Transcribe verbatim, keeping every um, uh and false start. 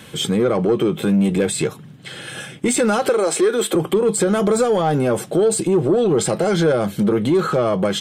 Точнее, работают не для всех. И сенатор расследует структуру ценообразования в Колс и Woolworths, а также других больших